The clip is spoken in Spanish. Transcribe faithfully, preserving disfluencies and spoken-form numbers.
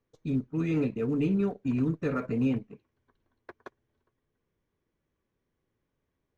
incluyen el de un niño y un terrateniente.